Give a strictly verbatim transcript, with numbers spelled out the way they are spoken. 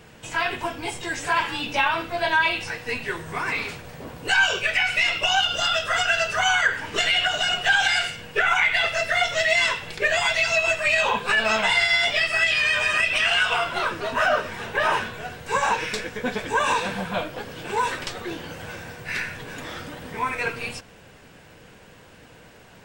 It's time to put Mister Saki down for the night. I think you're right. No! You just can't pull up love and throw it in the drawer! Lydia, don't let him do this! Your heart knows the truth, Lydia! You know I'm the only one for you! I'm a man! Yes, I am! And I can't help him! You want to get a pizza?